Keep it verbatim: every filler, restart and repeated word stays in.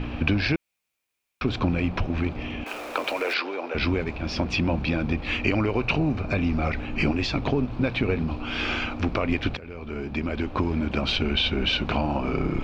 de jeu, chose qu'on a éprouvée. Quand on l'a joué, on l'a joué avec un sentiment bien dé... et on le retrouve à l'image et on est synchrone naturellement. Vous parliez tout à l'heure d'Emma de Caunes dans ce, ce, ce grand euh,